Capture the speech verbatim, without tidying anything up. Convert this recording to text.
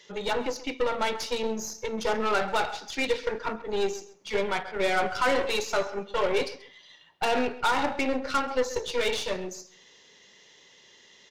the youngest people on my teams in general. I've worked for three different companies during my career. I'm currently self-employed. Um, I have been in countless situations